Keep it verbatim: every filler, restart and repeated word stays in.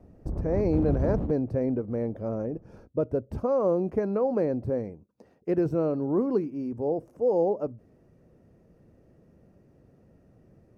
tamed and hath been tamed of mankind, but the tongue can no man tame. It is an unruly evil, full of